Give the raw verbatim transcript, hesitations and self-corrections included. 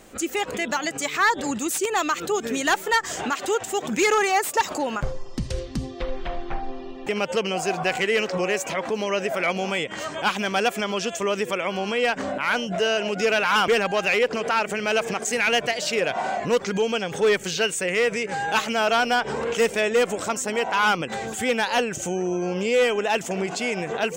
اتفاق تابع الاتحاد ودوسينا محطوط ملفنا محطوط فوق بيرو رئاسة الحكومة. كما طلبنا وزير الداخلية نطلب رئاسة الحكومة والوظيفة العمومية. احنا ملفنا موجود في الوظيفة العمومية عند المدير العام بيلها بوضعيتنا وتعرف الملف ناقصين على تأشيرة. نطلبوا منهم خويا في الجلسة هذه احنا رانا ثلاثة آلاف وخمسمائة عامل فينا ألف ومئة ولا ألف ومئتين ألف